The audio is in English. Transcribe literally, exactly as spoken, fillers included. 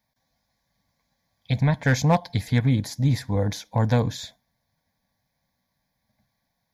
It matters not if he reads these words or those.